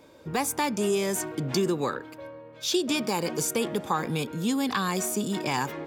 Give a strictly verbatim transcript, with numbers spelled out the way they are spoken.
Best ideas do the work. She did that at the State Department U N I C E F